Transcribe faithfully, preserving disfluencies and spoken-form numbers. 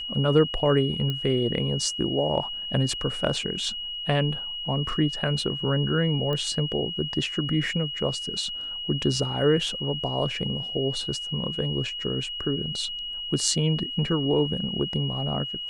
another party inveighed against the law and its professors, and, on pretense of rendering more simple the distribution of justice, were desirous of abolishing the whole system of English jurisprudence, which seemed interwoven with the monarchical